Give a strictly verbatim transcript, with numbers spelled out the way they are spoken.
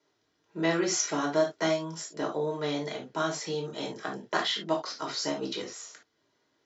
Mary's father thanks the old man and passes him an untouched box of sandwiches.